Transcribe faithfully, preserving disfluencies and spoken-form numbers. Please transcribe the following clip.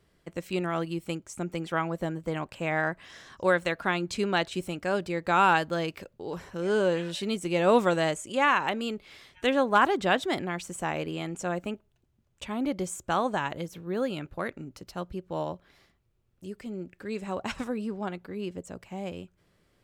at the funeral, you think something's wrong with them, that they don't care. Or if they're crying too much, you think, oh, dear God, like, ugh, she needs to get over this. Yeah, I mean, there's a lot of judgment in our society. And so I think trying to dispel that is really important, to tell people you can grieve however you want to grieve. It's okay.